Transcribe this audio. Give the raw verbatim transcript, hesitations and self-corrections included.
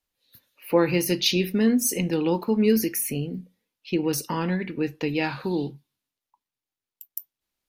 For his achievements in the local music scene, he was honored with the Yahoo!